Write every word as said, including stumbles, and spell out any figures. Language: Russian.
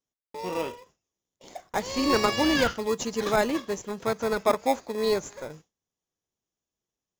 афина могу ли я получить инвалидность в мфц на парковку места